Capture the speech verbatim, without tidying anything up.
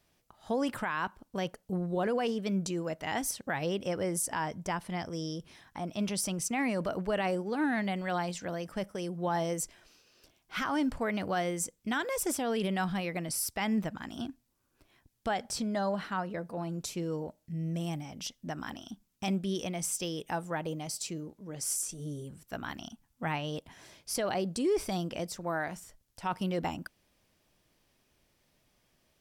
holy crap, like, what do I even do with this, right? It was uh, definitely an interesting scenario. But what I learned and realized really quickly was how important it was not necessarily to know how you're going to spend the money, but to know how you're going to manage the money and be in a state of readiness to receive the money, right? So I do think it's worth talking to a bank.